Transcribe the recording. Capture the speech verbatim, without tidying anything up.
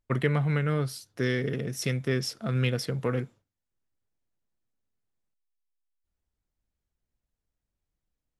¿Por qué más o menos te sientes admiración por él?